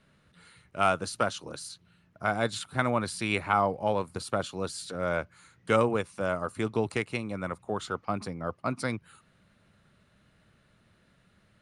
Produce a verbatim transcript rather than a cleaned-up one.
uh, the specialists. I, I just kind of want to see how all of the specialists uh, go with uh, our field goal kicking, and then of course our punting. Our punting